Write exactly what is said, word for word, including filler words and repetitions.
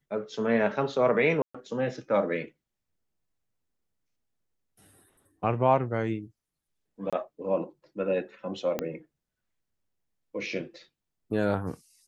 ألف وتسعمية وخمسة وأربعين و ألف وتسعمية وستة وأربعين. أربعة وأربعين. لا غلط، بدأت في خمسة وأربعين. خش انت. يا لهوي.